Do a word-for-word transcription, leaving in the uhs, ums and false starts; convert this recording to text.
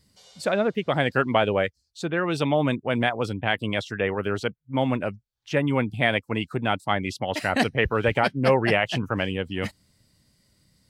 So another peek behind the curtain, by the way. So there was a moment when Matt was unpacking yesterday where there was a moment of genuine panic when he could not find these small scraps of paper. They got no reaction from any of you.